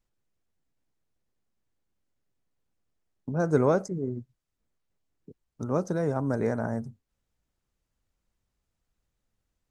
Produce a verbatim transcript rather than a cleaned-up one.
لا دلوقتي، دلوقتي لا يا عم، مليانة عادي.